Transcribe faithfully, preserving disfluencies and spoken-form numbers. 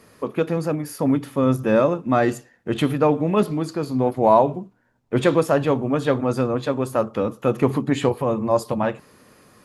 Porque eu tenho uns amigos que são muito fãs dela, mas eu tinha ouvido algumas músicas do novo álbum. Eu tinha gostado de algumas, de algumas eu não tinha gostado tanto. Tanto que eu fui pro show falando, nossa, tomara que